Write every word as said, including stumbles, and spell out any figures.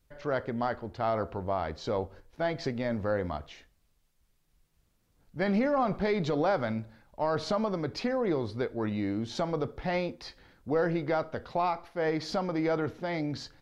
Trek and Michael Tyler provide. So thanks again very much. Then here on page eleven are some of the materials that were used, some of the paint, where he got the clock face, some of the other things